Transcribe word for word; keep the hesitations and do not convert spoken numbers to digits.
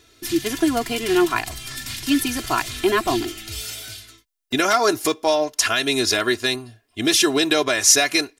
Be physically located in Ohio. T N Cs apply. In-app only. You know how in football, timing is everything? You miss your window by a second,